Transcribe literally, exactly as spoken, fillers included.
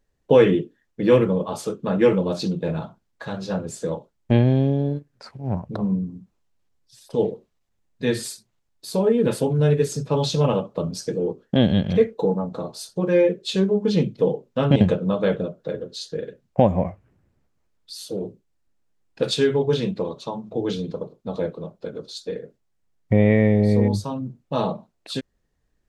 ぽい夜の遊、まあ夜の街みたいな感じなんですよ。うーん、そうなんだ。うん。そう。です。そういうのはそんなに別に楽しまなかったんですけど、うんうん結構なんかそこで中国人と何うん。うん。人かと仲良くなったりとかして、はいはい。そう。だ中国人とか韓国人とかと仲良くなったりとかして、へそのえ。三、まあ、